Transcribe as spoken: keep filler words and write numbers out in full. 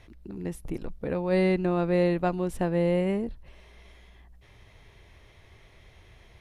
un estilo. Pero bueno, a ver, vamos a ver.